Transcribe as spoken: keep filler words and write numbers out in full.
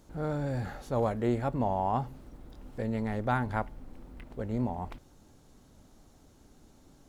สวัสดีครับหมอเป็นยังไงบ้างครับวันนี้หมอ